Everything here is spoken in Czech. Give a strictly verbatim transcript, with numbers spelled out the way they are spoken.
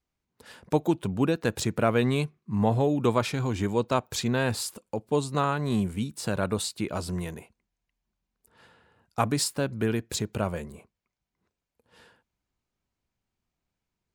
Pokud budete připraveni, mohou do vašeho života přinést o poznání více radosti a změny. Abyste byli připraveni.